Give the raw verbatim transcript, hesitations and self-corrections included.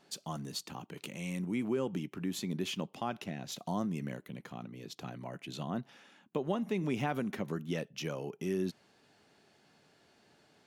on this topic, and we will be producing additional podcasts on the American economy as time marches on. But one thing we haven't covered yet, Joe, is